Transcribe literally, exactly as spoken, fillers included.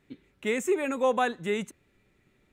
K C Venugopal ജയിച്ച